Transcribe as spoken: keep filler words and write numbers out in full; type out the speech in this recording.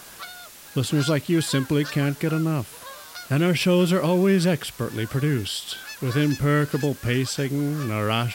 Listeners like you simply can't get enough. And our shows are always expertly produced, with impeccable pacing, narration,